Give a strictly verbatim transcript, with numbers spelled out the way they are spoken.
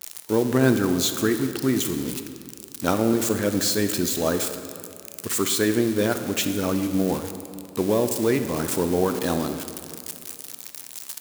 Earl Brander was greatly pleased with me, not only for having saved his life, but for saving that which he valued more, the wealth laid by for Lord Ellen.